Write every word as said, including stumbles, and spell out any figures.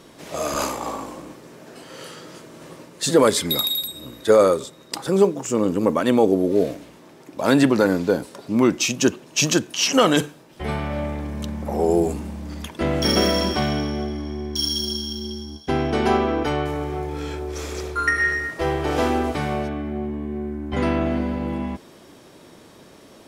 아, 진짜 맛있습니다. 제가 생선국수는 정말 많이 먹어보고 많은 집을 다녔는데 국물 진짜 진짜 진하네. 오.